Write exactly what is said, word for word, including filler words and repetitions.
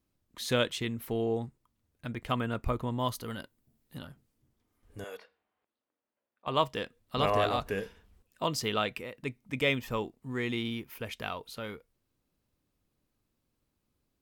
searching for and becoming a Pokemon master in it, you know. Nerd. I loved it. I loved no, it. I loved I, it. Honestly, like the the game felt really fleshed out. So